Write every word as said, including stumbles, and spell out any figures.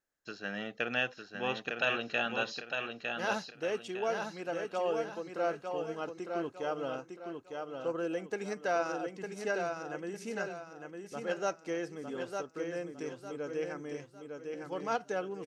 Estás en internet, estás en ¿Vos internet, qué tal, en qué andas, qué tal, en qué andas? Ya, de hecho, igual, ya, mira, me acabo de encontrar con un artículo que habla sobre la inteligencia artificial en la medicina. La verdad que es medio sorprendente. Mira, déjame informarte algunos